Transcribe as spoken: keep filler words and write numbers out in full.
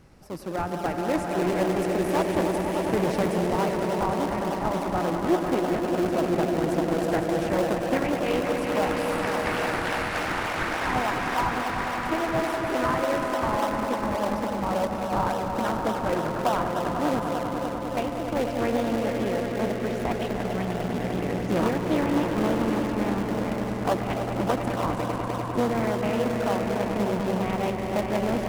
So surrounded by mystery and misconceptions, we're going to shed some light on the problem and tell us about a new premium. Please let me have the reason for starting the show from Hearing Aid Express. Alright, um, tinnitus, tinnitus, um, different models, uh, it's not so crazy, but what is it? Basically, it's ringing in your ears, or the perception of ringing in your ears. Yeah. You're hearing it more than what's around you. Okay, what's causing it? Well, there are various causes that can be genetic, but then those